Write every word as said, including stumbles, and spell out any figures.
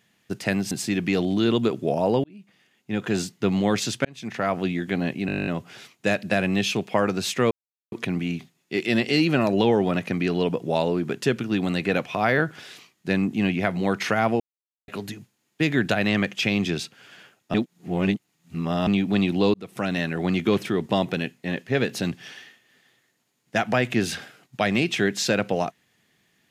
the tendency to be a little bit wallowy, you know, because the more suspension travel you're going to, you know, that, that initial part of the stroke can be, and even a lower one, it can be a little bit wallowy, but typically when they get up higher, then, you know, you have more travel, it'll do bigger dynamic changes. Uh, when, it, when you, when you load the front end or when you go through a bump and it, and it pivots, and that bike is by nature, it's set up a lot